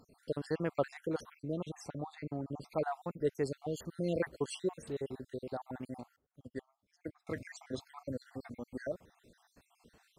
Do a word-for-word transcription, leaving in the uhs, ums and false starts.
Entonces me parece que los colombianos estamos en un escalafón de que somos muy recursivos de, de la humanidad. Yo creo que los colombianos están muy cuidado.